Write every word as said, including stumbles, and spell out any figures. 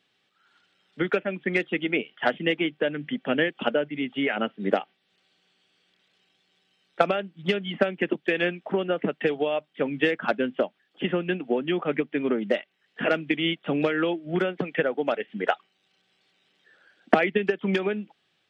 물가 상승의 책임이 자신에게 있다는 비판을 받아들이지 않았습니다. 다만 이 년 이상 계속되는 코로나 사태와 경제 가변성, 치솟는 원유 가격 등으로 인해 사람들이 정말로 우울한 상태라고 말했습니다. 바이든 대통령은